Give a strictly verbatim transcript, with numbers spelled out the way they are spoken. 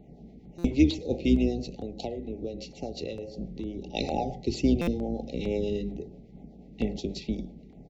He gives opinions on current events such as the I R, casino, and entrance fee.